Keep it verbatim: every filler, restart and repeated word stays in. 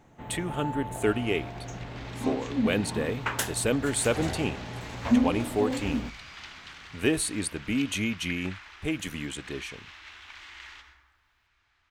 two hundred thirty-eight for Wednesday, December seventeenth, twenty fourteen. This is the B G G Page Views edition.